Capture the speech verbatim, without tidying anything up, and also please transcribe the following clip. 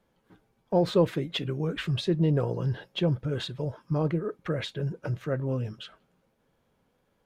Also featured are works from Sidney Nolan, John Percival, Margaret Preston and Fred Williams.